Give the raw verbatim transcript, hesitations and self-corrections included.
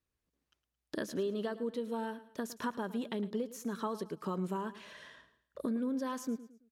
Das weniger Gute war, dass Papa wie ein Blitz nach Hause gekommen war, und nun saßen